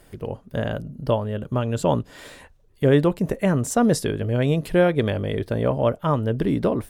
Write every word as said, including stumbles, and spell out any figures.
då, eh, Daniel Magnusson. Jag är dock inte ensam i studion, men jag har ingen Kröger med mig utan jag har Anne Brydolf